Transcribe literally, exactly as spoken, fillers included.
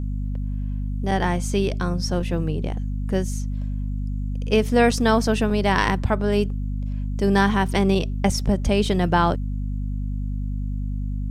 that I see on social media. Because if there's no social media, I probably do not have any expectation about